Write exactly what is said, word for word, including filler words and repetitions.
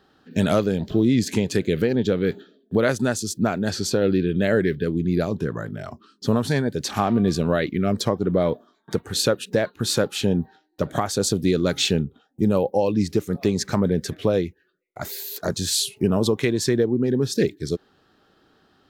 and other employees can't take advantage of it. Well, that's necess- not necessarily the narrative that we need out there right now. So when I'm saying that the timing isn't right, you know, I'm talking about the perception, that perception, the process of the election, you know, all these different things coming into play. I, I just, you know, it's okay to say that we made a mistake. It's a-